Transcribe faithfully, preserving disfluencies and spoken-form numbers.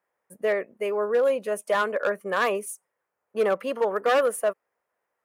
they're they were really just down to earth, nice, you know, people regardless of